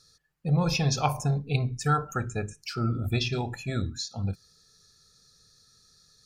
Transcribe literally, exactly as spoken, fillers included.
Emotion is often interpreted through visual cues on the